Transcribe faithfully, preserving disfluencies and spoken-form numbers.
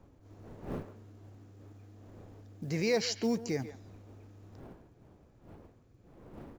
две штуки